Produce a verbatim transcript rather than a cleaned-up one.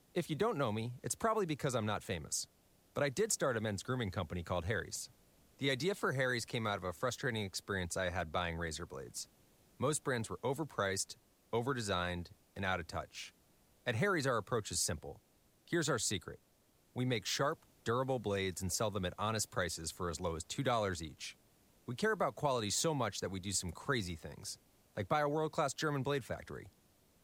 If you don't know me, it's probably because I'm not famous. But I did start a men's grooming company called Harry's. The idea for Harry's came out of a frustrating experience I had buying razor blades. Most brands were overpriced, over-designed, and out of touch. At Harry's, our approach is simple. Here's our secret. We make sharp, durable blades and sell them at honest prices for as low as two dollars each. We care about quality so much that we do some crazy things, like buy a world-class German blade factory.